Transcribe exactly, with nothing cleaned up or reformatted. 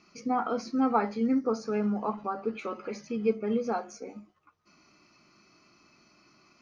основательным по своему охвату, четкости и детализации.